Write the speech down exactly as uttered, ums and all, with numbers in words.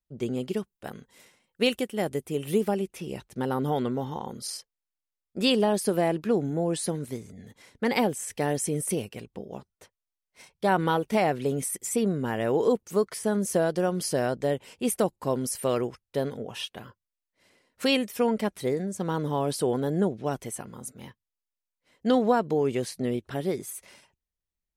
Huddingegruppen, vilket ledde till rivalitet mellan honom och Hans. Gillar såväl blommor som vin, men älskar sin segelbåt. Gammal tävlingssimmare och uppvuxen söder om Söder i Stockholms förorten Årsta. Skild från Katrin som han har sonen Noah tillsammans med. Noah bor just nu i Paris,